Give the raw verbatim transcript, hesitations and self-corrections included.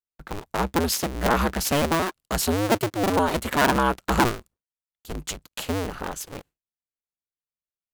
आपलस्य ग्राहकसेवा असङ्गतिपूर्णा इति कारणात् अहं किञ्चित् खिन्नः अस्मि।